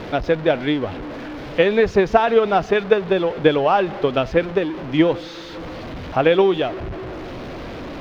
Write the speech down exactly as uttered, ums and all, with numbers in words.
nacer de arriba. Es necesario nacer desde lo, de lo alto, nacer del Dios. Aleluya.